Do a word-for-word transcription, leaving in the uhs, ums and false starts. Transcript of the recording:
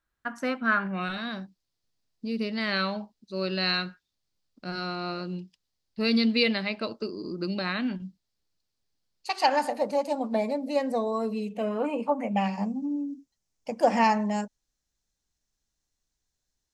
sắp xếp hàng hóa như thế nào, rồi là ờ, thuê nhân viên là hay cậu tự đứng bán? Chắc chắn là sẽ phải thuê thêm một bé nhân viên rồi, vì tớ thì không thể bán cái cửa hàng